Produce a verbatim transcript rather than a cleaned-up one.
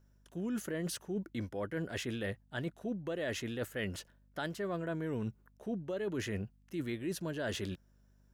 School friends खूब important आशिल्ले आनी खूब बरे आशिल्ले फ्रँड्स, तांचे वांगडा मेळून, खूब बरे भशेन, ती वेगळीच मजा आशिल्ली.